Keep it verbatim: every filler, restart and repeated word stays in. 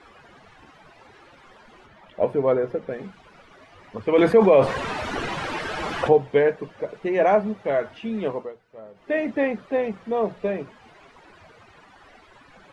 Alceu Valença tem. Alceu Valença eu gosto. Roberto Carlos. Tem Erasmo Carlos. Tinha Roberto Carlos. Tem, tem, tem. Não, tem.